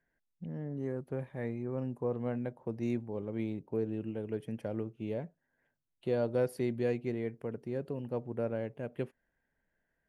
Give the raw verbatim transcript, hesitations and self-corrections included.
हम्म, ये तो है। इवन गवर्नमेंट ने खुद ही बोला भी, कोई रूल रेगुलेशन चालू किया है कि अगर सीबीआई की रेड पड़ती है तो उनका पूरा राइट है आपके